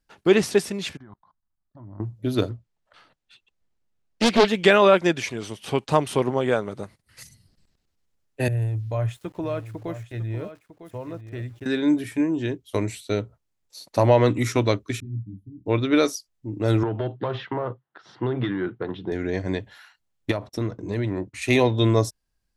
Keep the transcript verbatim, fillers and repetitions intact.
Böyle stresin hiçbiri yok. Tamam. Güzel. İlk önce genel olarak ne düşünüyorsun? So- tam soruma gelmeden. Ee, başta kulağa çok hoş geliyor. Sonra tehlikelerini düşününce sonuçta tamamen iş odaklı şey yapıyorsun. Orada biraz yani robotlaşma kısmı giriyor bence devreye. Hani yaptığın ne bileyim şey olduğunda